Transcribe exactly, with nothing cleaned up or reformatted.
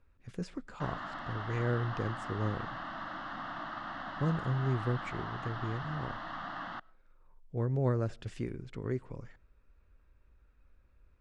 if this were caused by rare and dense alone, one only virtue would there be in all, or more or less diffused, or equally.